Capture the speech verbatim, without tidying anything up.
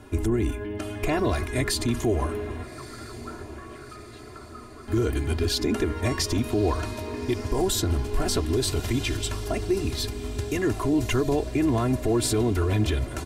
three. Cadillac X T four. Good in the distinctive X T four. It boasts an impressive list of features like these: intercooled turbo inline four-cylinder engine,